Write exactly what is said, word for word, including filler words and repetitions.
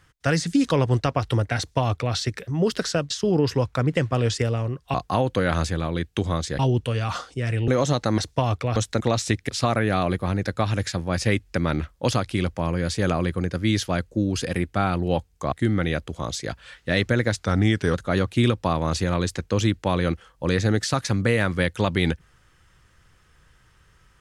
Tämä oli se viikonlopun tapahtuma, tämä Spa Classic. Muistaaksä suuruusluokkaa, miten paljon siellä on? A- Autojahan siellä oli tuhansia. Autoja ja eri oli osa tämä Spa Classic-sarjaa, olikohan niitä kahdeksan vai seitsemän osakilpailuja. Siellä oliko niitä viisi vai kuusi eri pääluokkaa, kymmeniä tuhansia. Ja ei pelkästään niitä, jotka jo kilpaa, vaan siellä oli sitten tosi paljon. Oli esimerkiksi Saksan B M W Clubin